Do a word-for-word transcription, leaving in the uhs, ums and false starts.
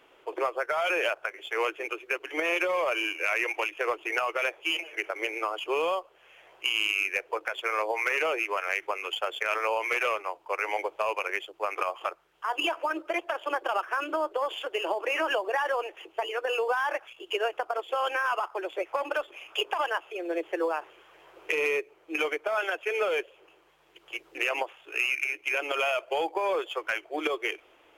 pusimos a sacar hasta que llegó el ciento siete primero, al, había un policía consignado acá a la esquina que también nos ayudó, y después cayeron los bomberos, y bueno, ahí cuando ya llegaron los bomberos nos corrimos a un costado para que ellos puedan trabajar. Había, Juan, tres personas trabajando, dos de los obreros lograron salir del lugar y quedó esta persona bajo los escombros. ¿Qué estaban haciendo en ese lugar? Eh, lo que estaban haciendo es, digamos, ir tirándola de a poco. Yo calculo que